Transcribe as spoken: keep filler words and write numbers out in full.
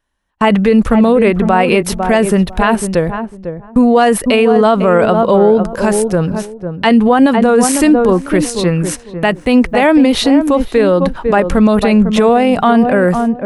had been promoted by its present pastor, who was a lover of old customs, and one of those simple Christians that think their mission fulfilled by promoting joy on earth